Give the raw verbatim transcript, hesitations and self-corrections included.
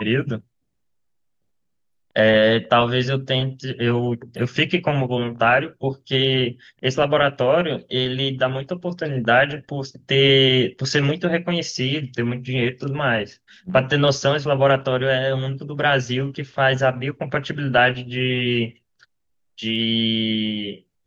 período, é, talvez eu tente, eu, eu fique como voluntário, porque esse laboratório, ele dá muita oportunidade por ter, por ser muito reconhecido, ter muito dinheiro e tudo mais. Para ter noção, esse laboratório é o único do Brasil que faz a biocompatibilidade de, de